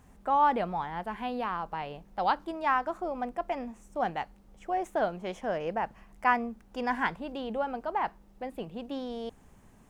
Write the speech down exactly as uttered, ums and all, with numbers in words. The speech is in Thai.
ก็เดี๋ยวหมอนะจะให้ยาไปแต่ว่ากินยาก็คือมันก็เป็นส่วนแบบช่วยเสริมเฉยๆแบบการกินอาหารที่ดีด้วยมันก็แบบเป็นสิ่งที่ดี